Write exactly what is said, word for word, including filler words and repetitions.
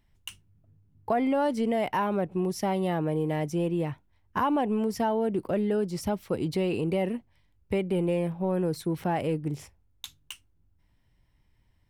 Kolloji noy Ahmad Musa nyamani Nigeria. Ahmad Musa wodi kolloji sappo e joyi e nder fedde nde hono Super Eagles.